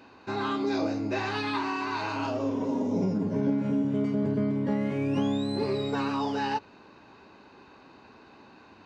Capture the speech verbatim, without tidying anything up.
I'm going down.